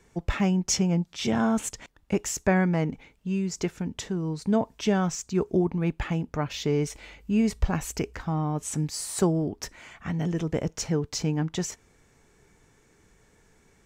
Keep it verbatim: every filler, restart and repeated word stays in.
painting and just experiment. Use different tools, not just your ordinary paint brushes. Use plastic cards, some salt and a little bit of tilting. I'm just